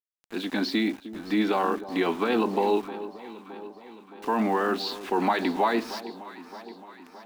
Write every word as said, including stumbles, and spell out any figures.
As you can see, these are the available firmwares for my device.